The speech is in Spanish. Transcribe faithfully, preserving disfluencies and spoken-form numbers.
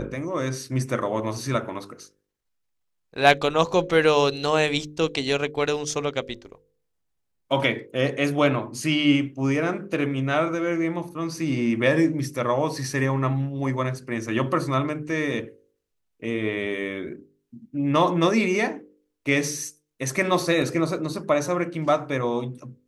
que tengo es míster Robot, no sé si la conozcas. La conozco, pero no he visto que yo recuerde un solo capítulo. Ok, eh, es bueno. Si pudieran terminar de ver Game of Thrones y ver míster Robot, sí sería una muy buena experiencia. Yo personalmente eh, no, no diría que es, es que no sé, es que no se, no se parece a Breaking Bad, pero